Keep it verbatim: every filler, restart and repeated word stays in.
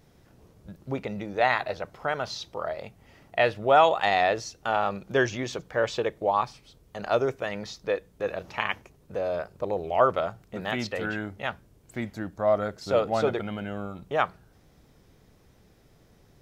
we can do that as a premise spray, as well as um, there's use of parasitic wasps and other things that, that attack the, the little larva in that feed stage. Through, yeah. Feed through products so, that wind so up in the manure. Yeah.